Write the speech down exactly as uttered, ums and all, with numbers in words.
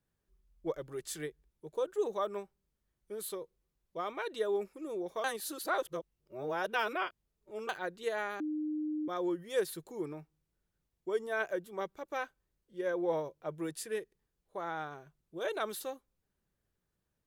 wɔ aburokyire. Wɔkɔduruu hɔ no nso wɔamma deɛ wohunuu wɔ hɔ ansu saa dɔ. Wɔwɔ na nna adeɛ ma wowie sukuu no. Wonya adwuma papa yɛ wɔ aburokyire hɔ a wɔnam so